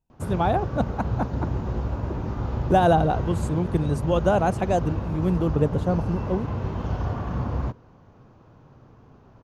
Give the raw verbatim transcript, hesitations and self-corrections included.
تسني معايا. لا لا لا، بص ممكن الاسبوع ده انا عايز حاجه اليومين دول بجد عشان أنا مخنوق قوي.